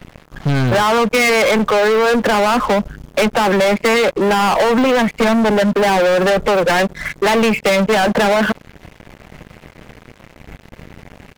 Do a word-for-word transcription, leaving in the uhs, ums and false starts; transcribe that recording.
mm. dado que el Código del Trabajo establece la obligación del empleador de otorgar la licencia al trabajador